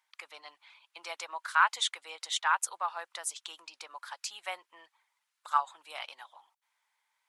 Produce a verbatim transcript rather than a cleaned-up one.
gewinnen, in der demokratisch gewählte Staatsoberhäupter sich gegen die Demokratie wenden, brauchen wir Erinnerung.